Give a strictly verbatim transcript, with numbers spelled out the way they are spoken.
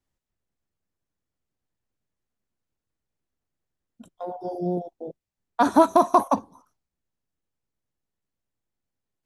おー。あははは。